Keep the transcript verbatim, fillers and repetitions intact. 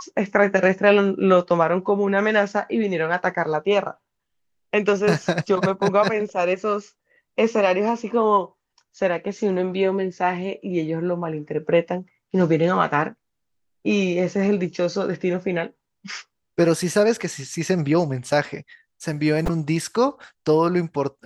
extraterrestres lo, lo tomaron como una amenaza y vinieron a atacar la Tierra. Entonces yo me pongo a pensar esos escenarios así como, ¿será que si uno envía un mensaje y ellos lo malinterpretan y nos vienen a matar? Y ese es el dichoso destino final. Pero sí sabes que sí, sí se envió un mensaje. Se envió en un disco todo lo import-